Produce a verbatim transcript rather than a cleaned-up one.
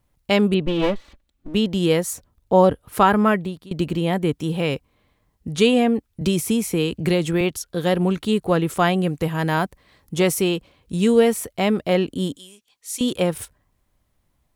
M B B S, B D S और pharma D की डिग्रियां देती है। जे एम डी सी से ग्रेजुएट्स गैर मुल्की क्वालिफाइंग इम्तिहानात जैसे U S M L E ई सी एफ